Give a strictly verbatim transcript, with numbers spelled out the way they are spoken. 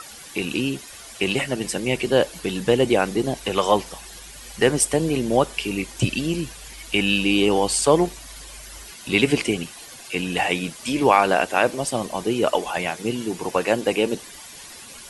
الايه اللي احنا بنسميها كده بالبلدي عندنا الغلطة. ده مستني الموكل التقيل اللي يوصله لليفل تاني، اللي هيديله على اتعاب مثلا قضية او هيعمل له بروباجندا جامد